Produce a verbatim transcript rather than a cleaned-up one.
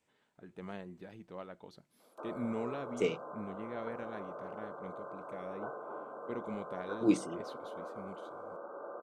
al tema del jazz y toda la cosa. Que no la vi, Sí. no llegué a ver a la guitarra de pronto aplicada ahí, pero como tal, Uy, sí. eso, eso dice mucho.